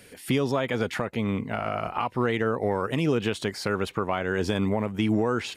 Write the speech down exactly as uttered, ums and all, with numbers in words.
feels like as a trucking uh, operator or any logistics service provider is in one of the worst